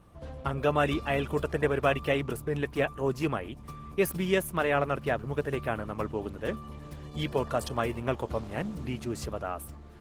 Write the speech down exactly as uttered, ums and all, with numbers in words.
Angamaly അയൽക്കൂട്ടത്തിന്റെ പരിപാടിക്കായി ബ്രിസ്ബനിലെത്തിയ റോജിയുമായി S B S Malayalam നടത്തിയ അഭിമുഖത്തിലേക്കാണ് നമ്മൾ പോകുന്നത്. ഈ പോഡ്കാസ്റ്റുമായി നിങ്ങൾക്കൊപ്പം ഞാൻ ഡിജു ശിവദാസ്.